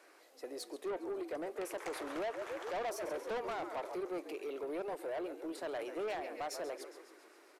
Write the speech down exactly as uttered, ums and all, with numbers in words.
Se discutió públicamente esta posibilidad que ahora se retoma a partir de que el gobierno federal impulsa la idea en base a la experiencia